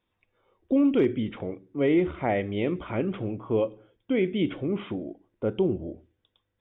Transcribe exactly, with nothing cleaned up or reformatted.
弓对臂虫为海绵盘虫科对臂虫属的动物。